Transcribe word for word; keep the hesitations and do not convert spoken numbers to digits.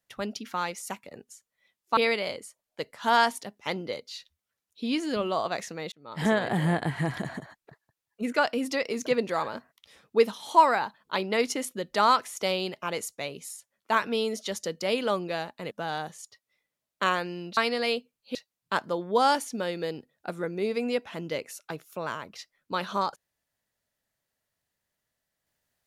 twenty-five seconds. Here it is. The cursed appendage. He uses a lot of exclamation marks. he's got he's do, he's given drama. With horror, I noticed the dark stain at its base. That means just a day longer and it burst. And finally, at the worst moment of removing the appendix, I flagged. My heart